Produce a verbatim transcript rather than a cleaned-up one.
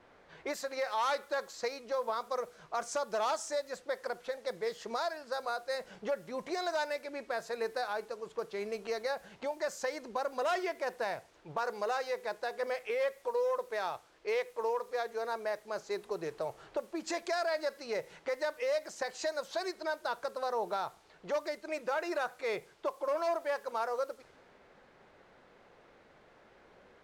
इसलिए आज तक सईद जो वहाँ पर अरसा दराज से जिस पे करप्शन के बेशुमार इल्ज़ाम आते हैं, जो ड्यूटियाँ लगाने के भी पैसे लेता है, आज तक उसको चेंज नहीं किया गया। क्योंकि सईद बरमला ये कहता है बरमला ये कहता है कि मैं एक करोड़ रुपया एक करोड़ रुपया जो है ना महकमा सेहत को देता हूँ। तो पीछे क्या रह जाती है कि जब एक सेक्शन अफसर इतना ताकतवर होगा जो कि इतनी दाढ़ी रख के तो करोड़ों रुपया कमा रहा होगा, तो